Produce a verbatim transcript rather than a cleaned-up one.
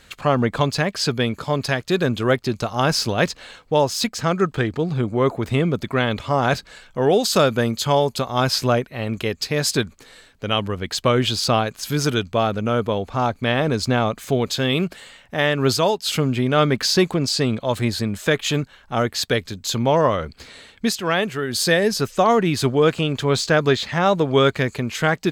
Primary contacts have been contacted and directed to isolate, while six hundred people who work with him at the Grand Hyatt are also being told to isolate and get tested. The number of exposure sites visited by the Noble Park man is now at fourteen, and results from genomic sequencing of his infection are expected tomorrow. Mister Andrews says authorities are working to establish how the worker contracted